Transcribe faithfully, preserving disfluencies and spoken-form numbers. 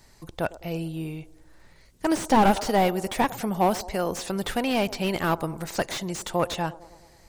dot a u. I'm going to start off today with a track from Horse Pills from the twenty eighteen album Reflection is Torture.